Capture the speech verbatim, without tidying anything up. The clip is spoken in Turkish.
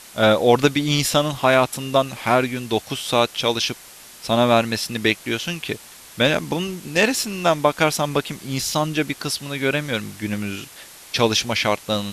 Ee, orada bir insanın hayatından her gün dokuz saat çalışıp sana vermesini bekliyorsun ki. Ben bunun neresinden bakarsan bakayım insanca bir kısmını göremiyorum günümüz çalışma şartlarının.